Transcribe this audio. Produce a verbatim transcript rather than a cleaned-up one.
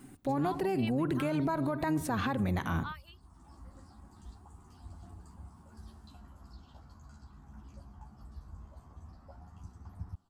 ᱯᱚᱱᱚᱛ ᱨᱮ ᱜᱩᱴ ᱜᱮᱞᱵᱟᱨ ᱜᱚᱴᱟᱝ ᱥᱟᱦᱟᱨ ᱢᱮᱱᱟᱜᱼᱟ।